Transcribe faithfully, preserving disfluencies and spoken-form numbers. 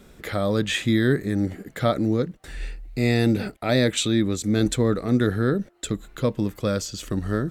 college here in Cottonwood. And I actually was mentored under her, took a couple of classes from her.